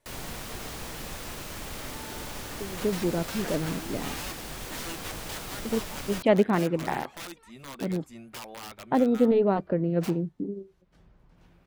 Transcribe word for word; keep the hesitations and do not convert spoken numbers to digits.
मुझे बुरा फील करना निकला है। तो क्या दिखाने के लिए आया? अरे अरे मुझे नहीं बात करनी है अभी।